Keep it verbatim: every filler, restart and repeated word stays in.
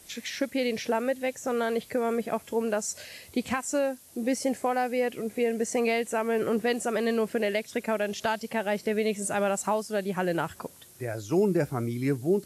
schüpp hier den Schlamm mit weg, sondern ich kümmere mich auch darum, dass die Kasse ein bisschen voller wird und wir ein bisschen Geld sammeln. Und wenn es am Ende nur für einen Elektriker oder einen Statiker reicht, der wenigstens einmal das Haus oder die Halle nachguckt. Der Sohn der Familie wohnt